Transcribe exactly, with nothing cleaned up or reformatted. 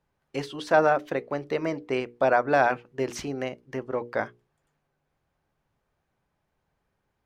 Es usada frecuentemente para hablar del cine de Broca.